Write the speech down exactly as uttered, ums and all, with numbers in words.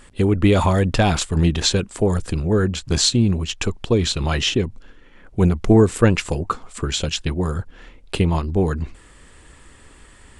It would be a hard task for me to set forth in words the scene which took place in my ship when the poor French folk, for such they were, came on board.